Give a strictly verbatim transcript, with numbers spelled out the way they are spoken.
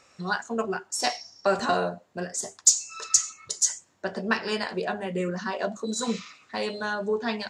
Đúng không? Không đọc là septer mà lại sept. Bật thật mạnh lên ạ, vì âm này đều là hai âm không dung, hai âm uh, vô thanh ạ.